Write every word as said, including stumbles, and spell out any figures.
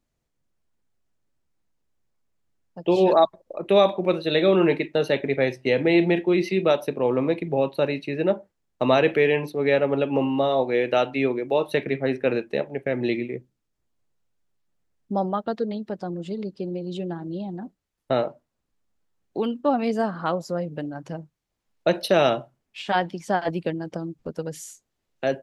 तो अच्छा। आप तो आपको पता चलेगा उन्होंने कितना सेक्रीफाइस किया है। मैं मेरे को इसी बात से प्रॉब्लम है कि बहुत सारी चीजें ना, हमारे पेरेंट्स वगैरह मतलब मम्मा हो गए, दादी हो गए, बहुत सेक्रीफाइस कर देते हैं अपनी फैमिली के लिए। मम्मा का तो नहीं पता मुझे, लेकिन मेरी जो नानी है ना, हाँ। उनको हमेशा हाउस वाइफ बनना था। अच्छा। शादी शादी करना था उनको तो बस।